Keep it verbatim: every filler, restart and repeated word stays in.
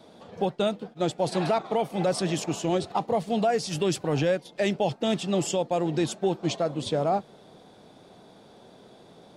Portanto, nós possamos aprofundar essas discussões, aprofundar esses dois projetos. É importante não só para o desporto no estado do Ceará,